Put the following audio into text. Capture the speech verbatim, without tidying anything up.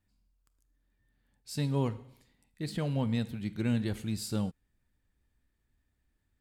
Senhor, este é um momento de grande aflição.